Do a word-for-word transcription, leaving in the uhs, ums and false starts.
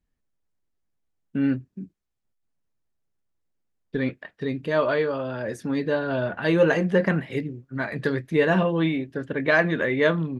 امم ترين... ترينكاو، ايوه اسمه ايه ده. ايوه اللعيب ده كان حلو. أنا... انت بت... يا لهوي انت بترجعني الايام.